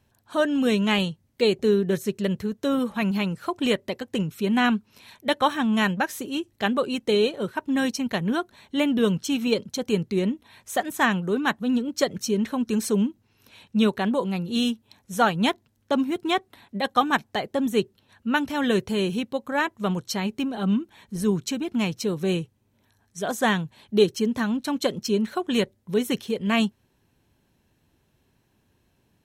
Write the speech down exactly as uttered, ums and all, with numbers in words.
Hơn mười ngày kể từ đợt dịch lần thứ tư hoành hành khốc liệt tại các tỉnh phía Nam, đã có hàng ngàn bác sĩ, cán bộ y tế ở khắp nơi trên cả nước lên đường chi viện cho tiền tuyến, sẵn sàng đối mặt với những trận chiến không tiếng súng. Nhiều cán bộ ngành y, giỏi nhất, tâm huyết nhất đã có mặt tại tâm dịch, mang theo lời thề Hippocrates và một trái tim ấm dù chưa biết ngày trở về. Rõ ràng, để chiến thắng trong trận chiến khốc liệt với dịch hiện nay,